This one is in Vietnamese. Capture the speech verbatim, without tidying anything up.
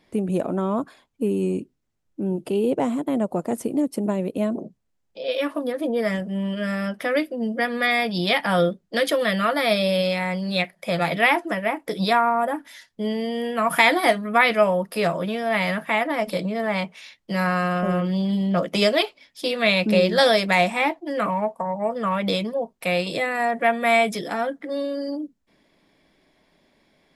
tìm hiểu nó thì ừ, cái bài hát này là của ca sĩ nào trình bày vậy em? Em không nhớ thì như là uh, Kendrick Lamar gì á. Ừ, nói chung là nó là à, nhạc thể loại rap mà rap tự do đó. Ừm, nó khá là viral, kiểu như là nó khá là kiểu như là à, Ừ. nổi tiếng ấy, khi mà cái Ừ. lời bài hát nó có nói đến một cái à, drama giữa